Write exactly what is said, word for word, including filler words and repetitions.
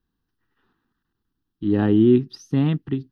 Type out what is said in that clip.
E aí sempre